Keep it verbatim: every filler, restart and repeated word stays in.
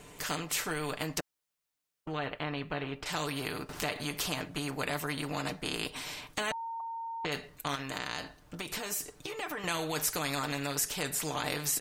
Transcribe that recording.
come true, and don't let anybody tell you that you can't be whatever you want to be. And I it on that because you never know what's going on in those kids' lives.